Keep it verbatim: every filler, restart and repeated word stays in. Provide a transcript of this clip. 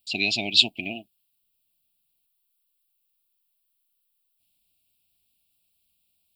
gustaría saber su opinión.